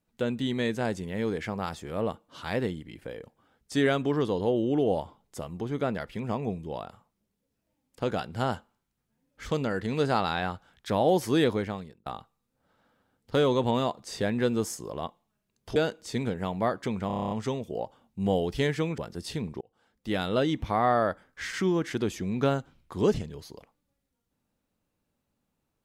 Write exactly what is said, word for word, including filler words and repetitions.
但弟妹再几年又得上大学了，还得一笔费用。既然不是走投无路，怎么不去干点平常工作呀？他感叹说，哪儿停得下来呀？找死也会上瘾的。他有个朋友前阵子死了，突然勤恳上班，正常生活，某天生馆子庆祝，点了一盘奢侈的熊肝，隔天就死了。